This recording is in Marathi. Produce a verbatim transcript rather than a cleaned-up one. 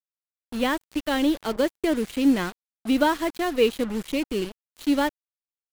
याच ठिकाणी अगस्त्य ऋषींना विवाहाच्या वेशभूषेतील शिवा